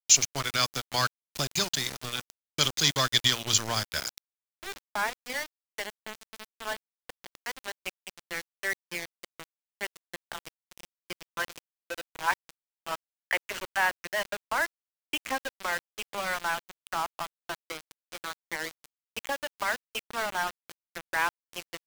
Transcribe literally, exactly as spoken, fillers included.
was pointed out that Mark pled guilty and that a plea bargain deal was arrived at. Five years, citizen, like, was thinking there's thirty years in prison for giving money to the back. Well, I feel bad for them. But Mark, because of Mark, people are allowed to shop on Sunday in Ontario. Because of Mark, people are allowed to wrap things in